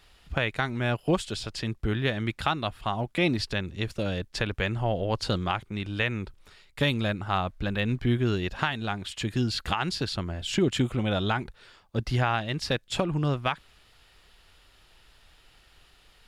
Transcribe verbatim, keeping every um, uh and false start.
er i gang med at ruste sig til en bølge af migranter fra Afghanistan, efter at Taliban har overtaget magten i landet. Grækenland har blandt andet bygget et hegn langs Tyrkiets grænse, som er syvogtyve kilometer langt, og de har ansat tolv hundrede vagter